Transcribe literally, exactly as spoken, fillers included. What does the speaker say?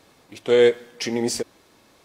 I to je, čini mi se,